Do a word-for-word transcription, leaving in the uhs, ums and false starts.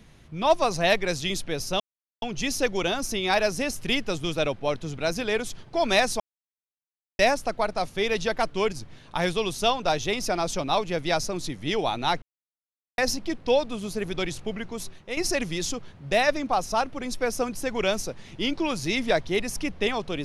Novas regras de inspeção de segurança em áreas restritas dos aeroportos brasileiros começam desta quarta-feira, dia quatorze. A resolução da Agência Nacional de Aviação Civil, a ANAC, estabelece que todos os servidores públicos em serviço devem passar por inspeção de segurança, inclusive aqueles que têm autorização